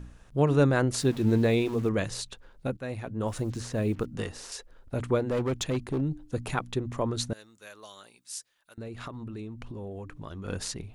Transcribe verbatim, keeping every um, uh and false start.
One of them answered in the name of the rest that they had nothing to say but this, that when they were taken, the captain promised them their lives, and they humbly implored my mercy.